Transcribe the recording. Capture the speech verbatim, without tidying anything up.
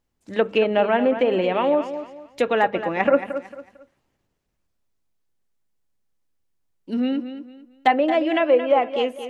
Lo que normalmente le llamamos chocolate con arroz. Ujú. También hay una bebida que es